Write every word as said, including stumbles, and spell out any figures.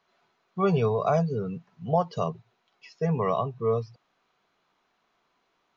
Renew and Motab, similar on growth.